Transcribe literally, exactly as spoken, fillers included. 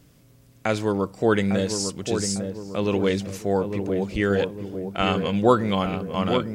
as we're recording this, we're recording which is this, a little ways before people will hear it, um, I'm working on on a